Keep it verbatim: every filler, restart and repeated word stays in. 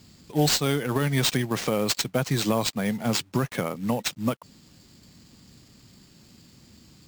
also erroneously refers to Betty's last name as Bricker, not Mc...